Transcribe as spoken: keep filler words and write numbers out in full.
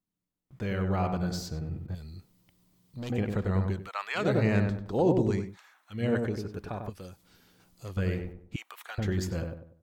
they're robbing us and, and making it for their own good. But on the other hand, globally, America's at the top of a of a heap of countries that